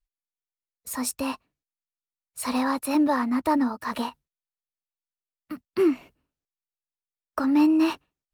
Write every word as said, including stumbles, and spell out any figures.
そして、それは全部あなたのおかげ。ごめんね、